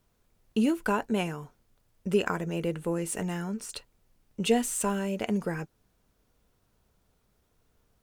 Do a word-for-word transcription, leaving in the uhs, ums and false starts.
"You've got mail," the automated voice announced. Jess sighed and grabbed